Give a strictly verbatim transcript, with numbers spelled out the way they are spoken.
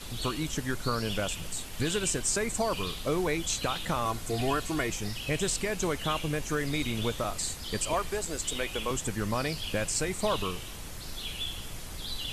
for each of your current investments. Visit us at safe harbor O H dot com for more information and to schedule a complimentary meeting with us. It's our business to make the most of your money. That's Safe Harbor.